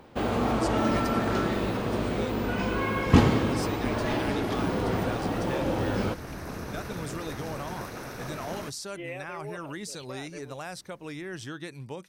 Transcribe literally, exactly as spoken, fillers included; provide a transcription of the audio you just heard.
Nothing was really going on. And then all of a sudden, yeah, now here recently, in the last couple of years, you're getting book